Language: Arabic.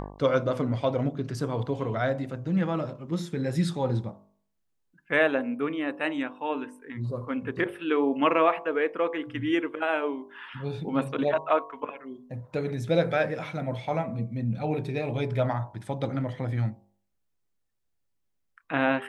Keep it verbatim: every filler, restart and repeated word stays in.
تقعد بقى في المحاضره ممكن تسيبها وتخرج عادي، فالدنيا بقى بص في اللذيذ خالص بقى. فعلا دنيا تانية خالص. بالظبط كنت بالظبط. طفل ومرة واحدة بقيت راجل كبير بقى و... ومسؤوليات بالظبط. أكبر و... انت بالنسبه لك بقى ايه احلى مرحله من, من اول ابتدائي لغايه جامعه؟ بتفضل انهي مرحله فيهم؟ آه